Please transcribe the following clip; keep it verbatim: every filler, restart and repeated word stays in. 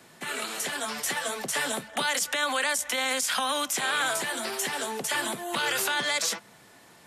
Tell them, tell them, tell them what it's been with us this whole time. Tell them, tell them, tell them what if I let you